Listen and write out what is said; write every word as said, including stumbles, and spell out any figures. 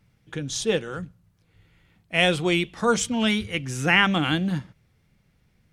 consider as we personally examine